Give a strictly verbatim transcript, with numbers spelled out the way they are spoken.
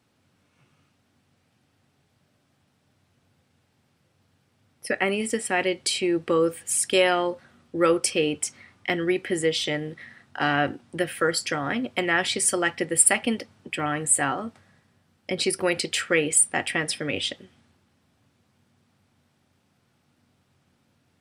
So Ennies decided to both scale, rotate, and reposition uh, the first drawing, and now she's selected the second drawing cell, and she's going to trace that transformation.